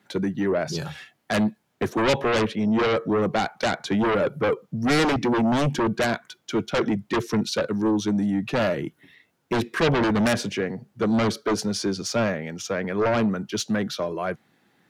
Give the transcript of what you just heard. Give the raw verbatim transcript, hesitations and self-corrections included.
to the U S. Yeah. And if we're operating in Europe, we'll adapt to Europe. But really, do we need to adapt to a totally different set of rules in the U K? Is probably the messaging that most businesses are saying, and saying alignment just makes our life